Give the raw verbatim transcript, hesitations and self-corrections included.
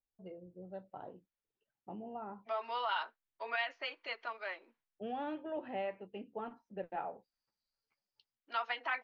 Deus, Deus é Pai. Vamos lá. Vamos lá. O meu é C e T também. Um ângulo reto tem quantos graus? noventa